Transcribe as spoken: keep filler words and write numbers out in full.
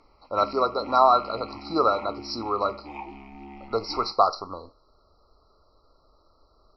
And I feel like that now I, I can feel that, and I can see where, like, they switch spots for me.